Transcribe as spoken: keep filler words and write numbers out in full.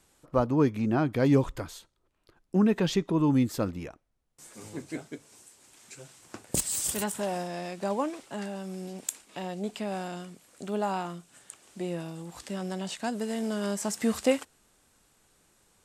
badu egina gai hortaz. Unek hasiko du mintzaldia. Beraz, uh, gauan, um, uh, nik uh, duela be uh, urte handan askat, beden uh, zazpi urte.